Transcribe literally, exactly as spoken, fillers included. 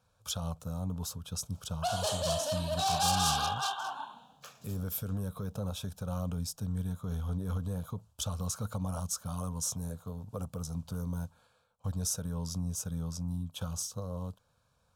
přátel nebo současní přátel, tak vlastně nikdy problém neměl. I ve firmě, jako je ta naše, která do jisté míry jako je hodně, je hodně jako přátelská, kamarádská, ale vlastně jako reprezentujeme hodně seriózní, seriózní část